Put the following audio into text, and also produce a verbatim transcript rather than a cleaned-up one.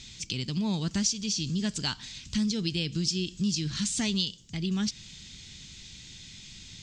ですけれども、私自身にがつが誕生日で無事にじゅうはっさいになりました。